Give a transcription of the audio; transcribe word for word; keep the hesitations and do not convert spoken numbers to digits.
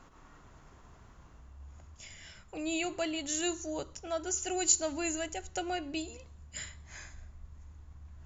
У нее болит живот надо срочно вызвать автомобиль